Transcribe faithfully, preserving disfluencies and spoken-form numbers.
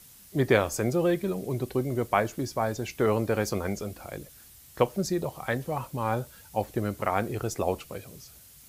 Mit der Sensorregelung unterdrücken wir beispielsweise störende Resonanzanteile. Klopfen Sie doch einfach mal auf die Membran Ihres Lautsprechers.